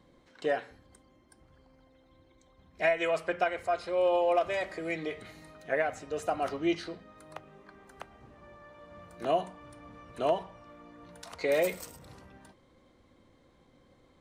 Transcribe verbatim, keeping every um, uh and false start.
Che è? Eh, devo aspettare che faccio la tech, quindi... Ragazzi, dove sta Machu Picchu? No? No? Ok.